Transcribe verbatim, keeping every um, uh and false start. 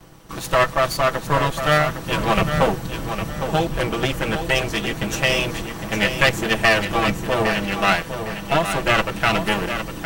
The Star-Crossed Saga Protostar is one of hope. Hope and belief in the things that you can change and the effects that it has going forward in your life. Also that of accountability.